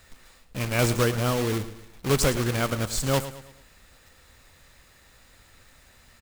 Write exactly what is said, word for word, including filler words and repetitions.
And as of right now, we, it looks like we're going to have enough snow